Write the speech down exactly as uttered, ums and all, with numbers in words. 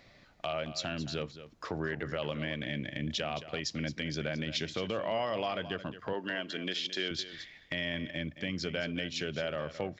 uh, in terms of career development and, and job placement and things of that nature. So there are a lot of different programs, initiatives, and, and things of that nature that are focused